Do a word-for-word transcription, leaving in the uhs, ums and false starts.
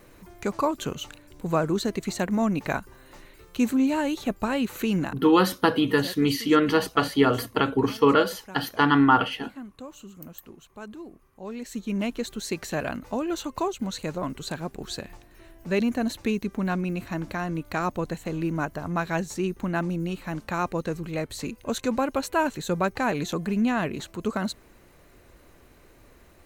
και ο Κότσος που βαρούσε τη φυσαρμόνικα και η δουλειά είχε πάει φίνα. Dues petites missions espacials precursores estan en marxa. Είχαν τόσους γνωστούς παντού. Όλες οι γυναίκες τους ήξεραν, όλος ο κόσμος σχεδόν τους αγαπούσε. Δεν ήταν σπίτι που να μην είχαν κάνει κάποτε θελήματα, μαγαζί που να μην είχαν κάποτε δουλέψει, ως και ο Μπαρπαστάθης, ο Μπακάλης, ο Γκρινιάρης που του είχαν